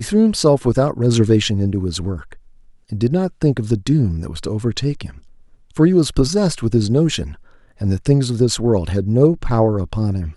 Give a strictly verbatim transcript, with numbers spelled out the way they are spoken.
He threw himself without reservation into his work, and did not think of the doom that was to overtake him, for he was possessed with his notion, and the things of this world had no power upon him.